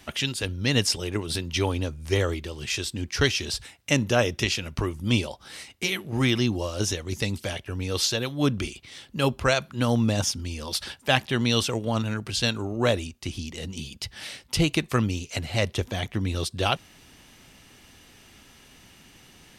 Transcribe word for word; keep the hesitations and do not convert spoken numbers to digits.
instructions and minutes later was enjoying a very delicious, nutritious, and dietitian-approved meal. It really was everything Factor Meals said it would be. No prep, no mess meals. Factor Meals are one hundred percent ready to heat and eat. Take it from me and head to factor meals dot com.